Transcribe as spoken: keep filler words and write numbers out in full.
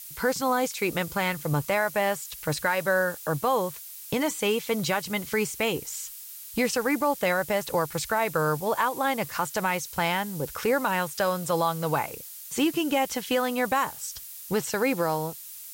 Personalized treatment plan from a therapist, prescriber, or both in a safe and judgment-free space. Your Cerebral therapist or prescriber will outline a customized plan with clear milestones along the way, so you can get to feeling your best. With Cerebral,